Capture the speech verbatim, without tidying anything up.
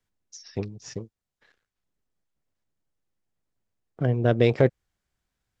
Sim, sim. Ainda bem que eu